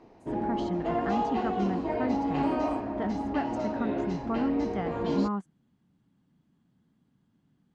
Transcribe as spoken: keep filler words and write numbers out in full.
suppression of anti-government protests that have swept the country following the death of Mahsa